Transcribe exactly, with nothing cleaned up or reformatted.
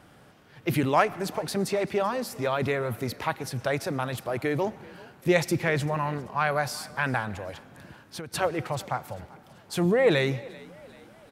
If you like these proximity A P Is, the idea of these packets of data managed by Google, the S D Ks run on iOS and Android. So it's totally cross-platform. So really,